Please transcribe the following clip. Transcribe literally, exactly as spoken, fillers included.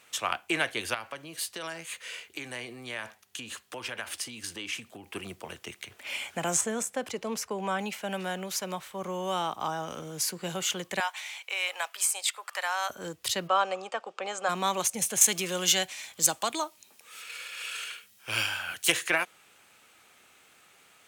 šla i na těch západních stylech, i na nějakých požadavcích zdejší kulturní politiky. Narazil jste při tom zkoumání fenoménu semaforu a, a suchého šlitra i na písničku, která třeba není tak úplně známá. Vlastně jste se divil, že zapadla? Těch krát